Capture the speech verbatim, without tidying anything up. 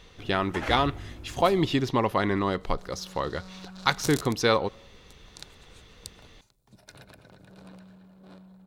Jahren vegan. Ich freue mich jedes Mal auf eine neue Podcast-Folge. Axel kommt sehr aus